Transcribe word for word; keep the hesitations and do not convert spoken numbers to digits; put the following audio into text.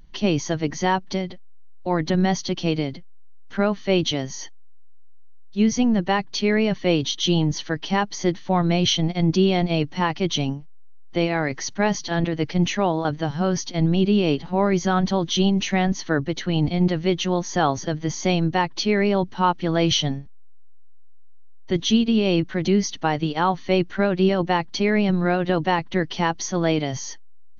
case of exapted, or domesticated, prophages. Using the bacteriophage genes for capsid formation and D N A packaging, they are expressed under the control of the host and mediate horizontal gene transfer between individual cells of the same bacterial population. The G D A produced by the alpha Proteobacterium Rhodobacter capsulatus,